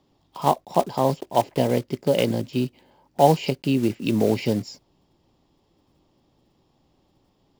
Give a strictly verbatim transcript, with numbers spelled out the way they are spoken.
hothouse of theatrical energy, all shaky with emotions.